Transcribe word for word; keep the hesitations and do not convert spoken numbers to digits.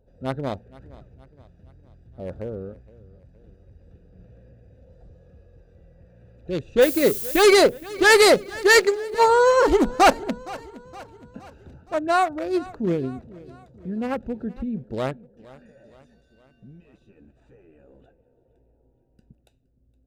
Knock him off. Knock him off. Knock him off. Knock him off. Or her. Okay, shake it! Shake it! Shake it! Shake it! I'm not race quitting. You're not Booker T, Black.